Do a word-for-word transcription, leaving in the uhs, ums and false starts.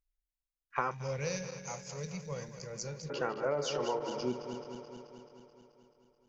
همواره افرادی با امتیازات کمتر از شما وجود